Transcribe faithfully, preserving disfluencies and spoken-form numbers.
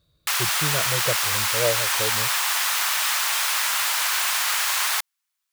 Did she not make up for him for all her coldness?